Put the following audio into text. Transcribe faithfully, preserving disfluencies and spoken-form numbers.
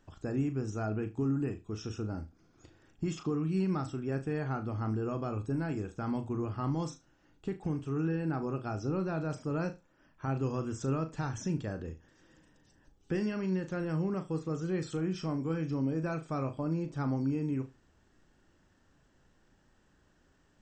باختری به ضربه گلوله کشته شدند. هیچ گروهی مسئولیت هر دو حمله را بر عهده نگرفت، اما گروه حماس که کنترل نوار غزه را در دست دارد هر دو حادثه را تحسین کرده. بنیامین نتانیاهو نخست وزیر اسرائیل شامگاه جمعه در فراخوانی تمامی نیرو